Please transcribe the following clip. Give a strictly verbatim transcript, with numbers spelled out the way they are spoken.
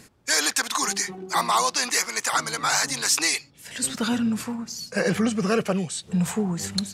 ايه اللي انت بتقوله ده؟ عم عوضين ده بنتعامل معاه هادين لسنين. الفلوس بتغير النفوس. الفلوس بتغير الفانوس. النفوس فانوس